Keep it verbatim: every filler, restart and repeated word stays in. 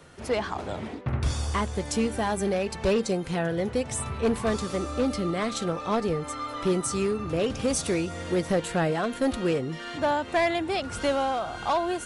最好的。At the two thousand eight Beijing Paralympics, in front of an international audience, Pinsu made history with her triumphant win. The Paralympics, they were always